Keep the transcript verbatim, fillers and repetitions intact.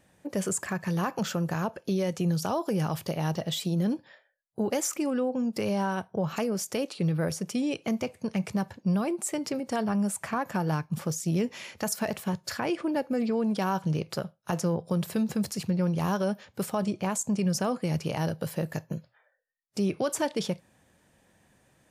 dass es Kakerlaken schon gab, ehe Dinosaurier auf der Erde erschienen. U S-Geologen der Ohio State University entdeckten ein knapp neun Zentimeter langes Kakerlakenfossil, das vor etwa dreihundert Millionen Jahren lebte, also rund fünfundfünfzig Millionen Jahre, bevor die ersten Dinosaurier die Erde bevölkerten. Die urzeitliche